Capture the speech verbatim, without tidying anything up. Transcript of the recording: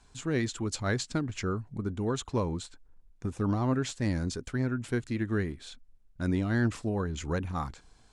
is raised to its highest temperature with the doors closed, the thermometer stands at three hundred fifty degrees, and the iron floor is red hot.